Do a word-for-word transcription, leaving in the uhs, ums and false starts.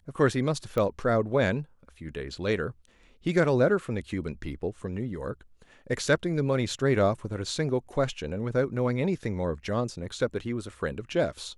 Of course, he must have felt proud when, a few days later, he got a letter from the Cuban people from New York, accepting the money straight off without a single question and without knowing anything more of Johnson except that he was a friend of Jeff's.